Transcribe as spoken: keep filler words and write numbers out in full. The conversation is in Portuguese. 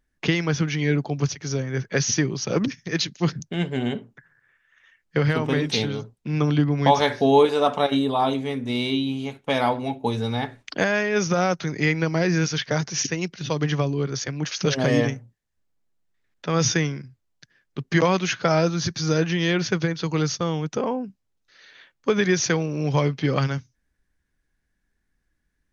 queima seu dinheiro como você quiser, é seu, sabe? É tipo, Uhum. eu Super realmente entendo. não ligo muito. Qualquer coisa dá pra ir lá e vender e recuperar alguma coisa, né? É, exato. E ainda mais essas cartas sempre sobem de valor, assim, é muito difícil elas caírem. É. Então, assim, no pior dos casos, se precisar de dinheiro, você vende sua coleção. Então, poderia ser um, um hobby pior, né?